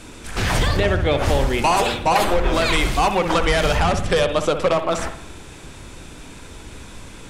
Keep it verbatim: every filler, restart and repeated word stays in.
Never go full read. Mom, mom wouldn't let me. Mom wouldn't let me out of the house today unless I put on my.